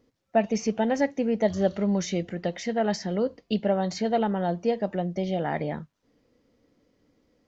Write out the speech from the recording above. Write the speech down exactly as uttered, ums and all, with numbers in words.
Participar en les activitats de promoció i protecció de la salut i prevenció de la malaltia que planteja l'àrea.